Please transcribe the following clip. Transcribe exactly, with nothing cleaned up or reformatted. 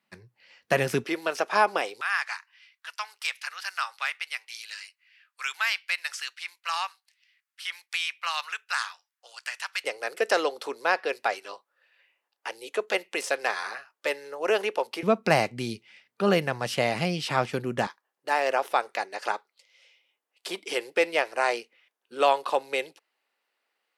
แต่หนังสือพิมพ์มันสภาพใหม่มากอ่ะก็ต้องเก็บทนุถนอมไว้เป็นอย่างดีเลยหรือไม่เป็นหนังสือพิมพ์ปลอมพิมพ์ปีปลอมหรือเปล่าโอ้แต่ถ้าเป็นอย่างนั้นก็จะลงทุนมากเกินไปเนาะอันนี้ก็เป็นปริศนาเป็นเรื่องที่ผมคิดว่าแปลกดีก็เลยนำมาแชร์ให้ชาวชวนดูดะได้รับฟังกันนะครับคิดเห็นเป็นอย่างไรลองคอมเมนต์